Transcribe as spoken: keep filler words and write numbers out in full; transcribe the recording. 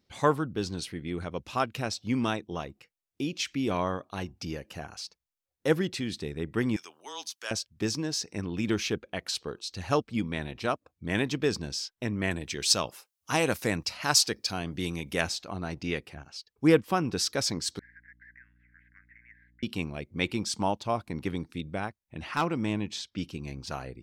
Harvard Business Review have a podcast you might like, H B R IdeaCast. Every Tuesday, they bring you the world's best business and leadership experts to help you manage up, manage a business, and manage yourself. I had a fantastic time being a guest on IdeaCast. We had fun discussing specific speaking, like making small talk and giving feedback, and how to manage speaking anxiety.